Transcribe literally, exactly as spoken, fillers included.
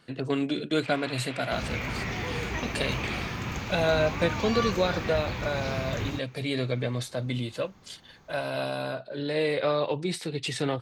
Con du due camere separate. Okay. Ehm, per quanto riguarda, ehm, il periodo che abbiamo stabilito, ehm, le ho ho visto che ci sono